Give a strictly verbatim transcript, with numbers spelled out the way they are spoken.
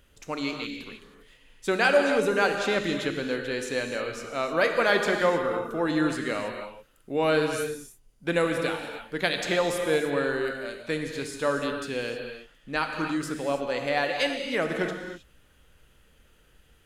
twenty-eight and eighty-three. So not only was there not a championship in there, Jay Sandos, uh, right when I took over four years ago was the nosedive, the kind of tailspin where uh, things just started to not produce at the level they had. And, you know, the coach